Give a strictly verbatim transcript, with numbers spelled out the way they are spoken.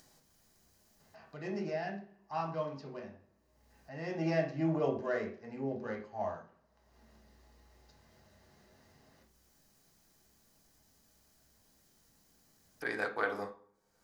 But in the end, I'm going to win. And in the end, you will break, and you will break hard. Estoy de acuerdo.